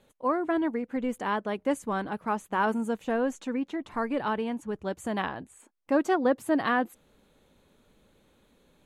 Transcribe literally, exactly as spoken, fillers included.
Or run a reproduced ad like this one across thousands of shows to reach your target audience with Libsyn Ads. Go to Libsyn Ads.